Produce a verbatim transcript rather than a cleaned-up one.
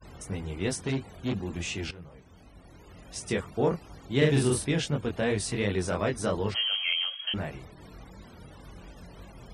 с невестой и будущей женой. С тех пор я безуспешно пытаюсь реализовать заложенный сценарий.